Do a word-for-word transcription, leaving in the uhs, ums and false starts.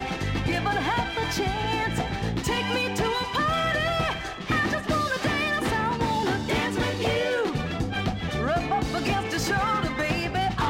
Given half a chance, take me to a party. I just wanna dance, I wanna dance with you. Rub up against the shoulder, baby. I